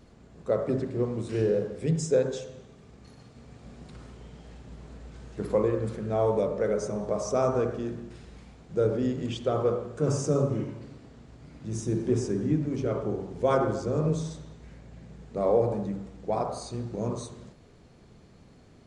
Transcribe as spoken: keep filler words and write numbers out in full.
o capítulo que vamos ver é vinte e sete, eu falei no final da pregação passada que Davi estava cansando de ser perseguido já por vários anos, da ordem de quatro, cinco anos,